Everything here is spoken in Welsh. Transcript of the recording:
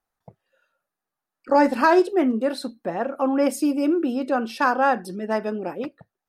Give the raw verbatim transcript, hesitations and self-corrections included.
Roedd rhaid mynd i'r swper, ond wnes i ddim byd ond siarad, meddai fy ngwraig.